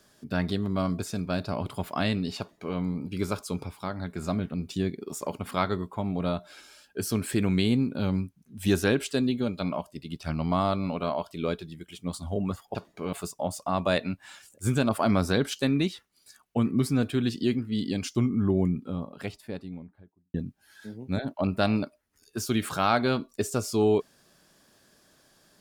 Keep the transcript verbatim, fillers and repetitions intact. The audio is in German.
Dann gehen wir mal ein bisschen weiter auch drauf ein. Ich habe, ähm, wie gesagt, so ein paar Fragen halt gesammelt und hier ist auch eine Frage gekommen oder ist so ein Phänomen, ähm, wir Selbstständige und dann auch die digitalen Nomaden oder auch die Leute, die wirklich nur aus dem Homeoffice ausarbeiten, sind dann auf einmal selbstständig und müssen natürlich irgendwie ihren Stundenlohn äh, rechtfertigen und kalkulieren. Mhm. Ne? Und dann ist so die Frage, ist das so